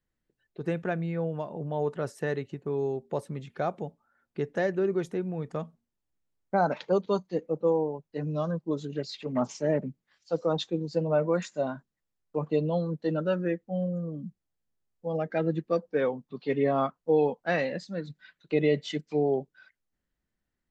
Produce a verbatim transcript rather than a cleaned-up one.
Tu tem pra mim uma, uma outra série que tu possa me indicar, pô? Porque tá é doido, gostei muito, ó. Cara, eu tô, te- eu tô terminando, inclusive, de assistir uma série, só que eu acho que você não vai gostar, porque não tem nada a ver com, com La Casa de Papel. Tu queria, ou, é, é isso mesmo. Tu queria, tipo,